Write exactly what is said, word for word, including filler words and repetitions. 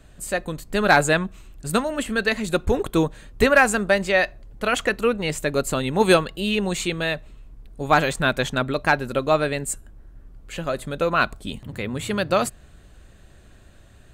sekund tym razem. Znowu musimy dojechać do punktu. Tym razem będzie troszkę trudniej z tego, co oni mówią i musimy uważać na, też na blokady drogowe, więc przechodźmy do mapki. Ok, musimy dostać